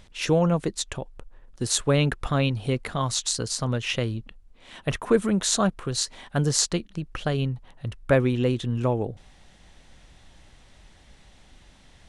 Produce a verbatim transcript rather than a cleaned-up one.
Shorn of its top, the swaying pine here casts a summer shade, and quivering cypress and the stately plane and berry-laden laurel.